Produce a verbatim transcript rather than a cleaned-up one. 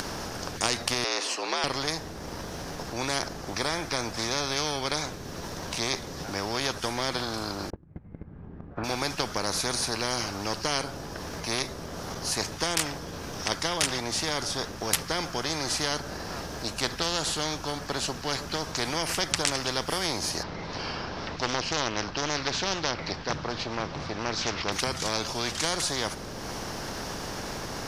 hay que sumarle una gran cantidad de obras que me voy a tomar el, un momento para hacérselas notar, que se están, acaban de iniciarse o están por iniciar, y que todas son con presupuestos que no afectan al de la provincia, como son el túnel de sonda, que está próximo a firmarse el contrato, a adjudicarse y a